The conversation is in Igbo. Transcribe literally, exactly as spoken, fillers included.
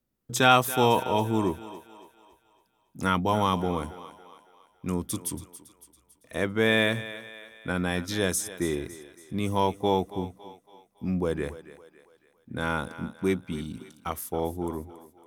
Ụcha afọ ọhụrụ na-agbanwe agbanwe n'ụtụtụ ebe na Naịjirịa site n'ihe ọkụ ọkụ mgbede na mkpebi afọ ọhụrụ.